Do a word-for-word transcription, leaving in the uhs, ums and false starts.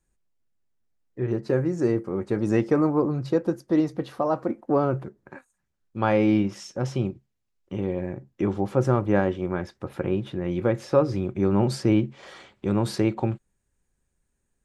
Eu já te avisei, pô. Eu te avisei que eu não, vou- não tinha tanta experiência pra te falar por enquanto. Mas, assim, é, eu vou fazer uma viagem mais pra frente, né? E vai ser sozinho. Eu não sei, eu não sei como